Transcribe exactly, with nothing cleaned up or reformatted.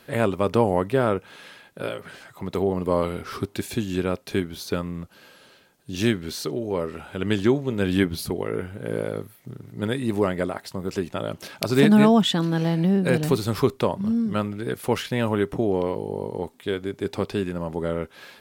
elva dagar, jag kommer inte ihåg om det var sjuttiofyra tusen ljusår eller miljoner ljusår eh, men i våran galax, något liknande. Alltså det, för några det, år sedan eller nu? Eh, tjugo sjutton. Mm. Men det, forskningen håller ju på och, och det, det tar tid innan man vågar